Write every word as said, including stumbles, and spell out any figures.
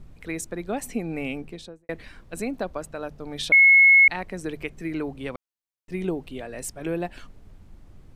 Rész pedig azt hinnénk, és azért az én tapasztalatom is elkezdődik egy trilógia, vagy trilógia lesz belőle,